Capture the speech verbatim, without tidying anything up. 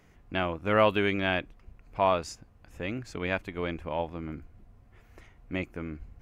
Now they're all doing that pause thing, so we have to go into all of them and make them